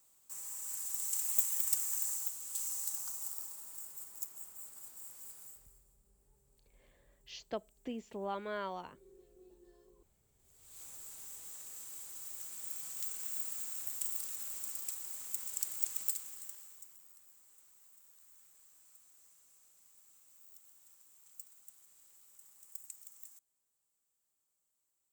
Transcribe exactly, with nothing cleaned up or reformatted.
чтоб ты сломала